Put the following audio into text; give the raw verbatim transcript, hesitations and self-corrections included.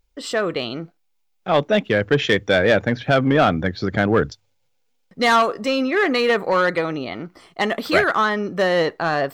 show, Dane. Oh, thank you. I appreciate that. Yeah, thanks for having me on. Thanks for the kind words. Now, Dane, you're a native Oregonian, and here right. on the uh,